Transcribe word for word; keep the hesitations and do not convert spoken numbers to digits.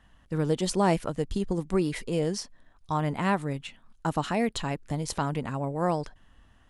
The religious life of the people of Brief is, on an average, of a higher type than is found in our world.